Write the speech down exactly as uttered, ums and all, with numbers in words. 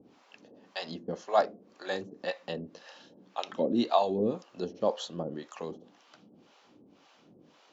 And if your flight lands at an ungodly hour, the shops might be closed.